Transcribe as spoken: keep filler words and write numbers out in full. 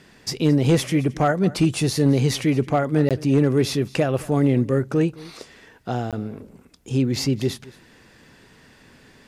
in the history department, teaches in the history department at the University of California in Berkeley. Um, he received his